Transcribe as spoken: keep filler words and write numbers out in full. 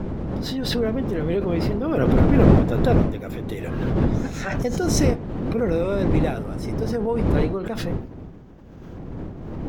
Entonces yo seguramente lo miré como diciendo, bueno, pero a mí no me contrataron de cafetero. Entonces, pero lo debo haber mirado así. Entonces voy y traigo el café.